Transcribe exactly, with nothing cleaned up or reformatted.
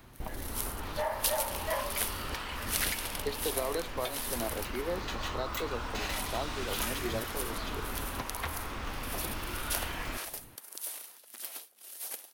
Aquestes obres poden ser narratives, abstractes o experimentals i les més diverses estils.